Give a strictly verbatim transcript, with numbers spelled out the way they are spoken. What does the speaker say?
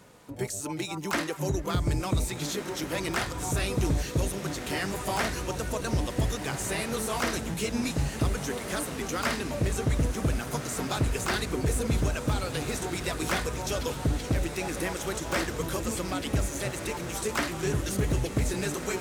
Pictures of me and you in your photo album, and all I see is shit with you hanging out with the same dude. Posing with your camera phone. What the fuck, that motherfucker got sandals on? Are you kidding me? I've been drinking, constantly drowning in my misery. And you and I fucking somebody that's not even missing me. What about all the history that we have with each other? Everything is damaged, way too late to recover. Somebody else has had his dick and you stick it, you little despicable piece, and there's the way